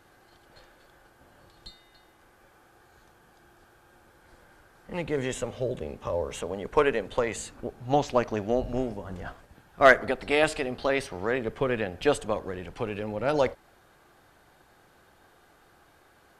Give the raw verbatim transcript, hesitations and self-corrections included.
And it gives you some holding power, so when you put it in place, it most likely won't move on you. All right, we got the gasket in place. We're ready to put it in, just about ready to put it in. What I like